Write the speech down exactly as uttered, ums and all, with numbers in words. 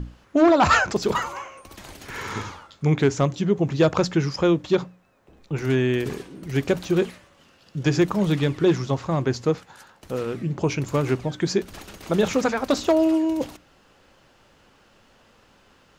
Oh là là, attention. Donc c'est un petit peu compliqué. Après, ce que je vous ferai au pire, je vais, je vais capturer des séquences de gameplay, je vous en ferai un best-of euh, une prochaine fois. Je pense que c'est la meilleure chose à faire. Attention!